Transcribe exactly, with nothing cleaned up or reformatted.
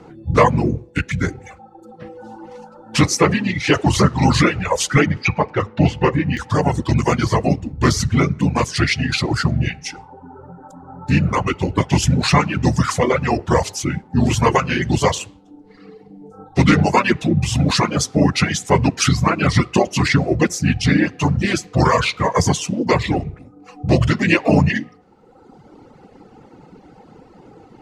daną epidemię. Przedstawienie ich jako zagrożenia, a w skrajnych przypadkach pozbawienie ich prawa wykonywania zawodu bez względu na wcześniejsze osiągnięcia. Inna metoda to zmuszanie do wychwalania oprawcy i uznawania jego zasług. Podejmowanie prób zmuszania społeczeństwa do przyznania, że to, co się obecnie dzieje, to nie jest porażka, a zasługa rządu, bo gdyby nie oni,